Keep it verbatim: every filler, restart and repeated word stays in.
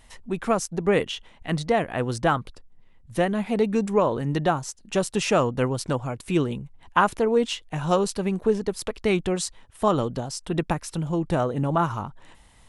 We crossed the bridge, and there I was dumped. Then I had a good roll in the dust, just to show there was no hard feeling, after which a host of inquisitive spectators followed us to the Paxton Hotel in Omaha,